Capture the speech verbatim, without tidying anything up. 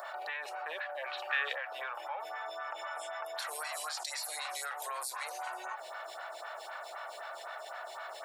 Stay safe and stay at your home. Throw use tissue in your clothesline.